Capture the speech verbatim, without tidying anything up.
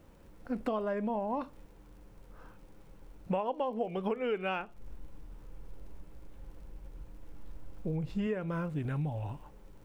ขั้นตอนอะไรหมอหมอก็มองผมเหมือนคนอื่นอะคงเหี้ยมากสินะหมอ